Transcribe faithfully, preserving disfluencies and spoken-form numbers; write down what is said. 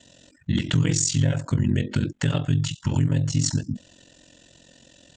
Les touristes s'y lavent comme une méthode thérapeutique pour rhumatisme.